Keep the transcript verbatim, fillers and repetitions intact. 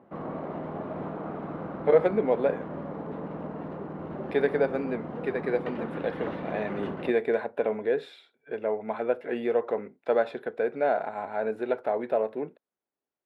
هو يا فندم والله كده، كده يا فندم، كده، كده يا فندم في الآخر يعني كده، كده حتى لو ما جاش، لو مع حضرتك أي رقم تبع الشركة بتاعتنا ه هانزّل لك تعويض على طول.